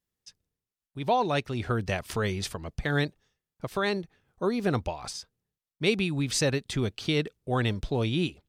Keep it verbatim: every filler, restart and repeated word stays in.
We've all likely heard that phrase from a parent, a friend, or even a boss. Maybe we've said it to a kid or an employee.